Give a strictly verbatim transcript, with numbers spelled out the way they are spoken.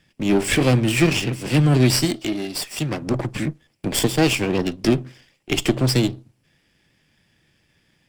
Mais au fur et à mesure, j'ai vraiment réussi et ce film m'a beaucoup plu. Donc ce soir, je vais regarder deux et je te conseille.